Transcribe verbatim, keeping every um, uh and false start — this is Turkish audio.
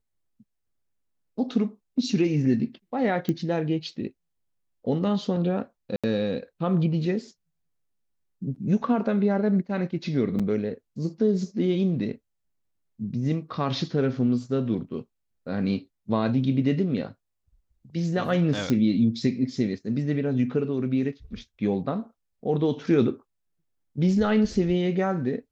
Oturup bir süre izledik. Bayağı keçiler geçti. Ondan sonra e, tam gideceğiz. Yukarıdan bir yerden bir tane keçi gördüm böyle. Zıplaya zıplaya indi. Bizim karşı tarafımızda durdu. Hani vadi gibi dedim ya. Bizle Hı hı. aynı Evet. seviye, yükseklik seviyesinde. Biz de biraz yukarı doğru bir yere çıkmıştık yoldan. Orada oturuyorduk. Bizle aynı seviyeye geldi.